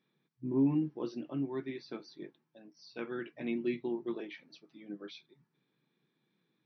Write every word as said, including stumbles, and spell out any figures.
Moon was an unworthy associate and severed any legal relations with the university.